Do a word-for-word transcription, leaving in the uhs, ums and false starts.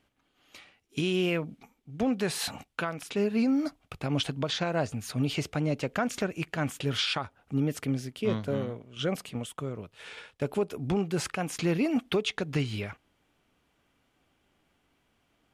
И бундесканцлерин, потому что это большая разница. У них есть понятие канцлер и канцлерша. В немецком языке uh-huh. это женский и мужской род. Так вот, бундесканцлерин.де.